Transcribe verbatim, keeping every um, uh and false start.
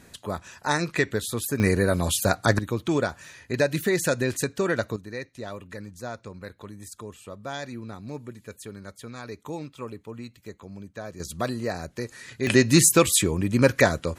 anche per sostenere la nostra agricoltura. Ed a difesa del settore la Coldiretti ha organizzato mercoledì scorso a Bari una mobilitazione nazionale contro le politiche comunitarie sbagliate e le distorsioni di mercato.